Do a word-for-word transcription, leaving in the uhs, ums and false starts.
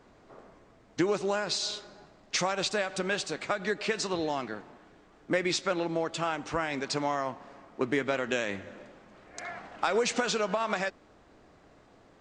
Do with less. Try to stay optimistic. Hug your kids a little longer. Maybe spend a little more time praying that tomorrow would be a better day. I wish President Obama had